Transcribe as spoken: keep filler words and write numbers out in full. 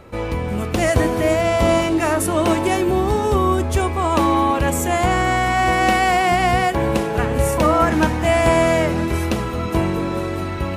No te detengas, hoy hay mucho por hacer. Transfórmate.